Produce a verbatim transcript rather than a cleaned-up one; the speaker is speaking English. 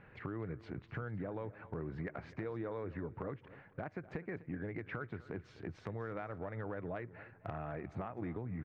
through and it's it's turned yellow, or it was a stale yellow as you approached, that's a ticket. You're going to get charged. It's, it's it's similar to that of running a red light. Uh, it's not legal. You